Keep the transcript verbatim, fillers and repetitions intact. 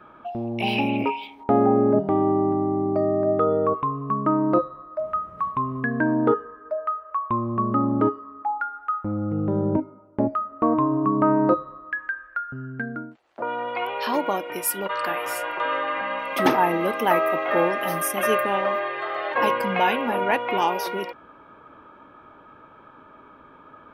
Eh... How about this look, guys? Do I look like a bold and sassy girl? I combine my red blouse with